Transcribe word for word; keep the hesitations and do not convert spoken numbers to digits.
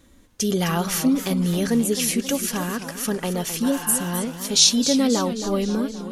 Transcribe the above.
Die Larven ernähren sich phytophag von einer Vielzahl verschiedener Laubbäume